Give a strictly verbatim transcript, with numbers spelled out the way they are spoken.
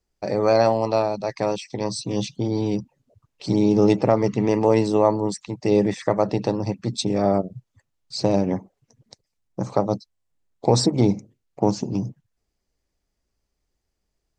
Eu era uma da, daquelas criancinhas que, que literalmente memorizou a música inteira e ficava tentando repetir. Ah, sério. Eu ficava. Consegui, consegui.